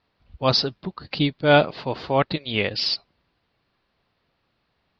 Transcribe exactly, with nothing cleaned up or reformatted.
Was a bookkeeper for fourteen years.